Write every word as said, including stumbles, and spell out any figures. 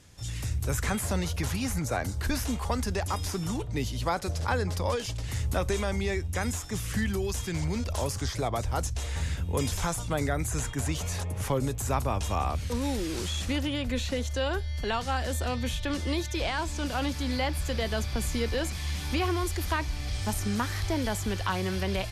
Das kann's doch nicht gewesen sein. Küssen konnte der absolut nicht. Ich war total enttäuscht, nachdem er mir ganz gefühllos den Mund ausgeschlabbert hat und fast mein ganzes Gesicht voll mit Sabber war. Uh, schwierige Geschichte. Laura ist aber bestimmt nicht die erste und auch nicht die letzte, der das passiert ist. Wir haben uns gefragt, was macht denn das mit einem, wenn der